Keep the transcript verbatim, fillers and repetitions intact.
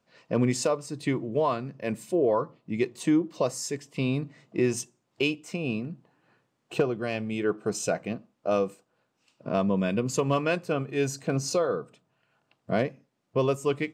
And when you substitute one and four, you get two plus sixteen is eighteen kilogram meter per second of uh, momentum. So momentum is conserved, right? But let's look at